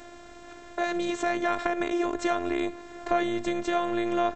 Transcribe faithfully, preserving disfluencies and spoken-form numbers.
而弥赛亚还没有降临，他已经降临了。